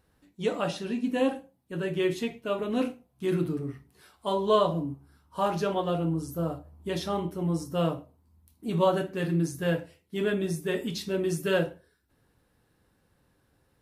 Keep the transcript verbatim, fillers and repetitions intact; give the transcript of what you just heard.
Ya aşırı gider ya da gevşek davranır, geri durur. Allah'ım harcamalarımızda, yaşantımızda, ibadetlerimizde, yememizde, içmemizde